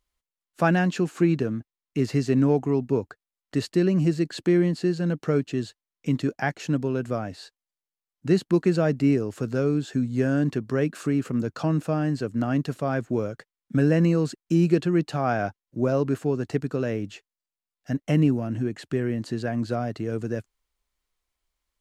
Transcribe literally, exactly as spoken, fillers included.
Financial Freedom is his inaugural book, distilling his experiences and approaches into actionable advice. This book is ideal for those who yearn to break free from the confines of nine to five work, millennials eager to retire well before the typical age, and anyone who experiences anxiety over their